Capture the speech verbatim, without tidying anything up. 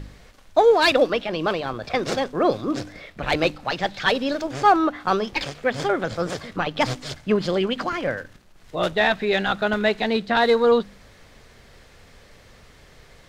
Oh, I don't make any money on the ten-cent rooms, but I make quite a tidy little sum on the extra services my guests usually require. Well, Daffy, you're not going to make any tidy little...